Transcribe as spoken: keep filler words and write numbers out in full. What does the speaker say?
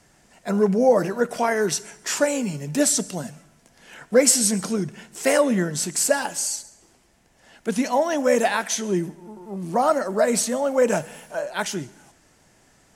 and reward. It requires training and discipline. Races include failure and success. But the only way to actually run a race, the only way to uh, actually